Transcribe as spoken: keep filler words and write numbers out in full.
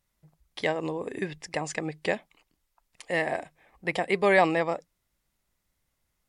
jag nog ut ganska mycket. Eh, det kan, i början när jag var